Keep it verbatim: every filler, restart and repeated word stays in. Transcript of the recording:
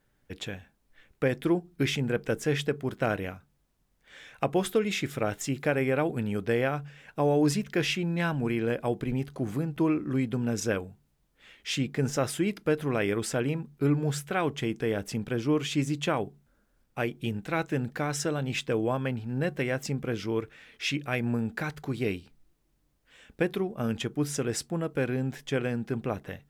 De ce? Petru își îndreptățește purtarea. Apostolii și frații care erau în Iudeea au auzit că și neamurile au primit cuvântul lui Dumnezeu. Și când s-a suit Petru la Ierusalim, îl mustrau cei tăiați împrejur și ziceau: ai intrat în casă la niște oameni netăiați împrejur și ai mâncat cu ei. Petru a început să le spună pe rând cele întâmplate.